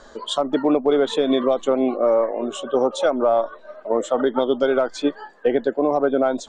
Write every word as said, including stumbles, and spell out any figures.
শান্তিপূর্ণ পরিবেশে নির্বাচন অনুষ্ঠিত হচ্ছে। আমরা সার্বিক নজরদারি রাখছি, এক্ষেত্রে কোনোভাবে যেন আইন